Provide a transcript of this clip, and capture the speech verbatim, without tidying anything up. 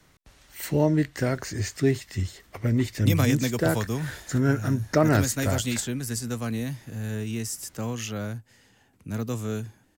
Vormittags ist richtig, aber nicht am Nie ma jednego Dienstag, powodu, sondern am Donnerstag. Natomiast najważniejszym zdecydowanie jest to, że Narodowy